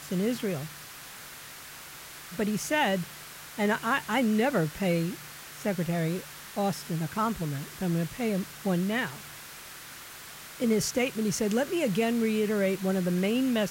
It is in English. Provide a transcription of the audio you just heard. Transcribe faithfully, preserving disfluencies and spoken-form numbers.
in Israel. But he said, and I, I never pay Secretary Austin a compliment, but I'm going to pay him one now. In his statement, he said, let me again reiterate one of the main messages